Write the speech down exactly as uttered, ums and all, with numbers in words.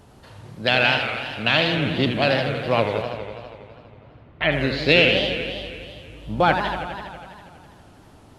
There are nine different products and the same, but